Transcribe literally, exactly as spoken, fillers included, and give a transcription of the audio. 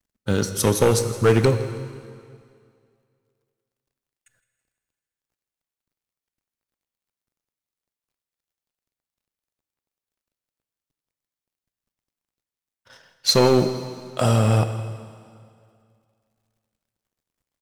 Uh, so it's all ready to go. So uh,